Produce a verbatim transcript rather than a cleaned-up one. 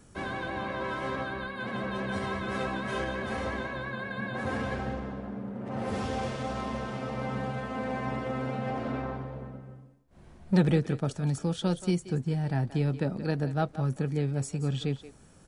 Dobro jutro, poštovani slušalci, studija Radio Beograda dva, pozdravljaju vas Igor Živ.